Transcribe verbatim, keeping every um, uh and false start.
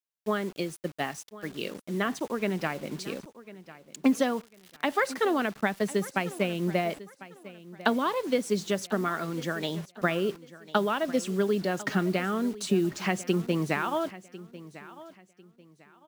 one is the best for you. And that's what we're going to dive into. And so I first kind of want to preface this by saying that a lot of this is just from our own journey, right? A lot of this really does come down to testing things out